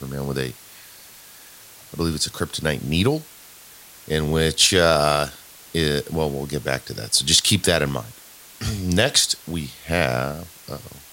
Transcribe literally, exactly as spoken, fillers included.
a man with a, I believe it's a kryptonite needle, in which, uh, it, well, we'll get back to that. So just keep that in mind. Next, we have, uh-oh,